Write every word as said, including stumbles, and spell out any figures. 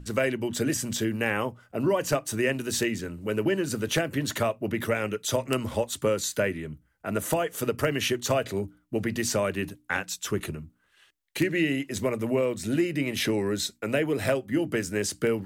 It's available to listen to now and right up to the end of the season, when the winners of the Champions Cup will be crowned at Tottenham Hotspur Stadium and the fight for the Premiership title will be decided at Twickenham. Q B E is one of the world's leading insurers and they will help your business build